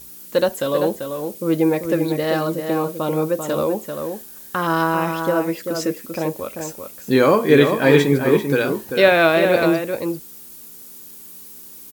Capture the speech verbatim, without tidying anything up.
teda celou. Teda celou. Uvidím, jak Uvidím, to vyjde, ale zatím mám v plánu obě celou. celou. A, a chtěla bych chtěla zkusit Crankworks. Jo? Jedeš Irish Innsbruck teda? Jo, jo, jedu Innsbruck.